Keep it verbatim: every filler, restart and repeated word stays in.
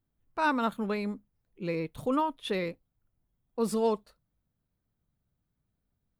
פעם אנחנו באים לתכונות שעוזרות